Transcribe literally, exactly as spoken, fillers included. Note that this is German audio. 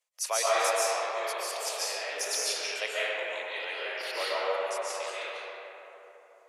Zweitens ist das Verhältnis zwischen Strecken und ihrer Steuerung konzentriert.